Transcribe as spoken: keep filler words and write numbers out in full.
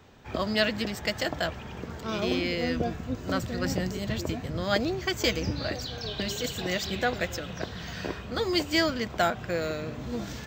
У меня родились котята, и нас пригласили на день рождения, но они не хотели их брать. Ну, естественно, я же не дам котенка. Но мы сделали так.